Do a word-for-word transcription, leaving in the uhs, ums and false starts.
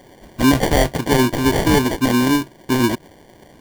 and if I have to go into the service menu,